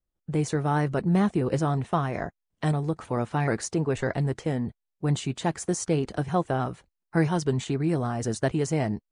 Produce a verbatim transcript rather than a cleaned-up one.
They survive, but Matthew is on fire. Anna looks for a fire extinguisher and the tin. When she checks the state of health of her husband, she realizes that he is in